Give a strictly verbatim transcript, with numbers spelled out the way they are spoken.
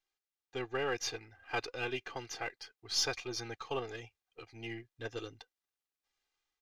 The Raritan had early contact with settlers in the colony of New Netherland.